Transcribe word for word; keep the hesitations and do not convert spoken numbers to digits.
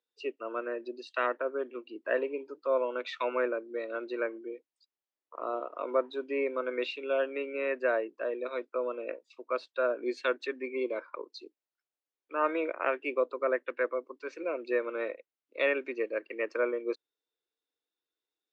উচিত না। মানে যদি স্টার্টআপ এ ঢুকি তাইলে কিন্তু তো আর অনেক সময় লাগবে, এনার্জি লাগবে। আ আবার যদি মানে মেশিন লার্নিং এ যাই তাইলে হয়তো মানে ফোকাসটা রিসার্চ এর দিকেই রাখা উচিত। না আমি আরকি গতকাল একটা পেপার পড়তেছিলাম যে মানে এন এল পি যেটা আরকি ন্যাচারাল ল্যাঙ্গুয়েজ